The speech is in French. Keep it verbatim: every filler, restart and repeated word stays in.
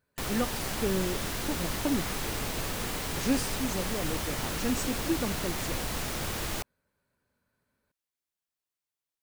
lorsque, pour la première fois, je suis allée à l'opéra. Je ne sais plus dans quel théâtre.